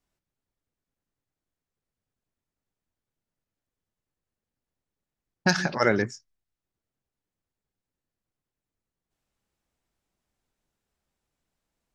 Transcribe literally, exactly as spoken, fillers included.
Órales.